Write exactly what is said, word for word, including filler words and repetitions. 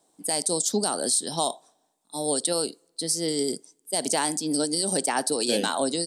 在做初稿的时候，然后我就就是在比较安静的时候，就是回家作业嘛，我就